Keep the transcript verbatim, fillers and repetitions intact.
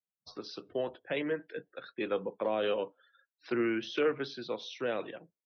the support payment at Baqraya through Services Australia.